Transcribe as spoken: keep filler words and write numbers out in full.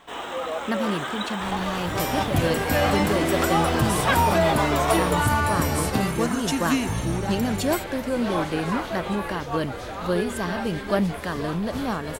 Năm hai nghìn không trăm hai mươi hai, thời tiết thuận lợi, vườn bưởi rộng gần hai nghìn héc ta, vàng sai quả với hơn bốn nghìn quả. Những năm trước, tư thương đều đến đặt mua cả vườn với giá bình quân cả lớn lẫn nhỏ là